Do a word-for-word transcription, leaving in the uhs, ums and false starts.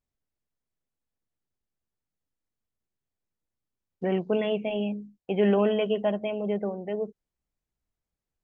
बिल्कुल नहीं सही है। ये जो लोन लेके करते हैं मुझे तो उनपे गुस्सा।